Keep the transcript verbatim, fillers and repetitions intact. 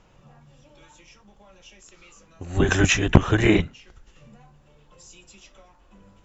выключи эту хрень